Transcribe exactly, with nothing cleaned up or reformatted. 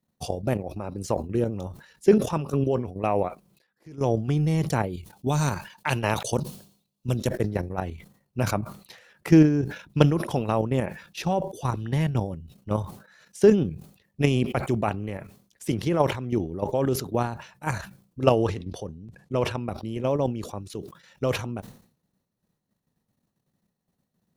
ขอแบ่งออกมาเป็นสองเรื่องเนาะซึ่งความกังวลของเราอ่ะคือเราไม่แน่ใจว่าอนาคตมันจะเป็นอย่างไรนะครับคือมนุษย์ของเราเนี่ยชอบความแน่นอนเนาะซึ่งในปัจจุบันเนี่ยสิ่งที่เราทำอยู่เราก็รู้สึกว่าอ่ะเราเห็นผลเราทำแบบนี้แล้วเรามีความสุขเราทำแบบ